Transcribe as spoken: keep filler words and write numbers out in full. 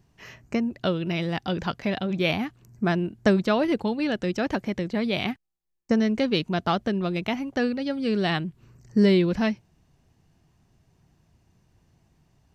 cái ừ này là ừ thật hay là ừ giả. Mà từ chối thì cũng không biết là từ chối thật hay từ chối giả. Cho nên cái việc mà tỏ tình vào ngày cả tháng tư nó giống như là liều thôi.